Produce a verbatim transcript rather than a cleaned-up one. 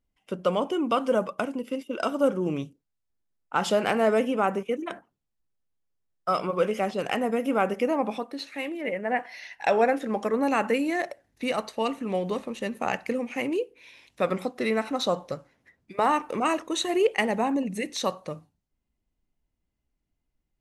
في الطماطم بضرب قرن فلفل اخضر رومي، عشان انا باجي بعد كده. اه، ما بقولك عشان انا باجي بعد كده ما بحطش حامي، لان انا اولا في المكرونه العاديه في اطفال في الموضوع، فمش هينفع اكلهم حامي، فبنحط لينا احنا شطه. مع مع الكشري انا بعمل زيت شطه.